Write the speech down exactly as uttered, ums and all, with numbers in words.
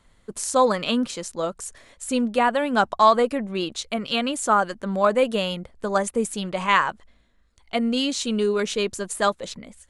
with sullen, anxious looks, seemed gathering up all they could reach, and Annie saw that the more they gained, the less they seemed to have. And these she knew were shapes of selfishness.